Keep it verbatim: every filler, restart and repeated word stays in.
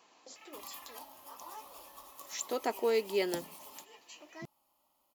что такое гена